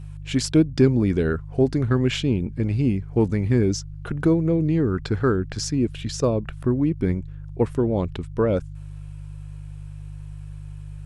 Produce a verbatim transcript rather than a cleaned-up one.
She stood dimly there, holding her machine, and he, holding his, could go no nearer to her to see if she sobbed for weeping or for want of breath.